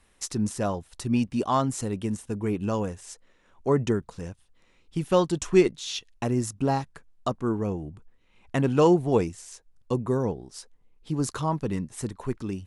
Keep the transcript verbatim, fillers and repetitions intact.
himself to meet the onset against the great Lois, or Dirtcliffe, he felt a twitch at his black upper robe, and a low voice, a girl's, he was confident, said quickly,